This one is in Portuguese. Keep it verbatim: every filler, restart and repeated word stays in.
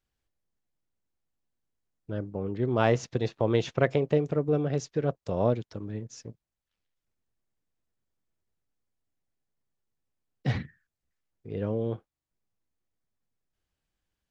É bom demais, principalmente para quem tem problema respiratório também, assim. Vira um,